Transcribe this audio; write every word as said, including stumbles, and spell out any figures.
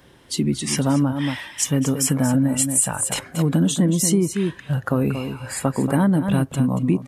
će biti s vama sve do sedamnaest sati. U današnjoj emisiji, kao i svakog dana, pratimo bitne